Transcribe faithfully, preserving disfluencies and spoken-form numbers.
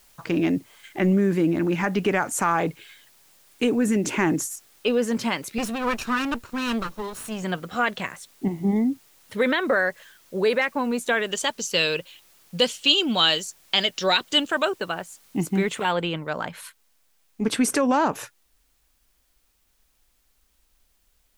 walking and, and moving, and we had to get outside. It was intense. It was intense because we were trying to plan the whole season of the podcast. Mm-hmm. Remember, way back when we started this episode, the theme was, and it dropped in for both of us, mm-hmm. spirituality in real life. Which we still love.